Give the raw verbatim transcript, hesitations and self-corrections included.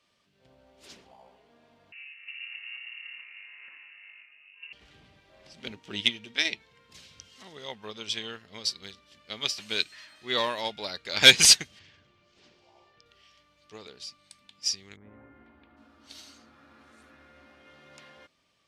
It's been a pretty heated debate. Are we all brothers here? I must admit, I must admit we are all black guys. Brothers. See what I mean?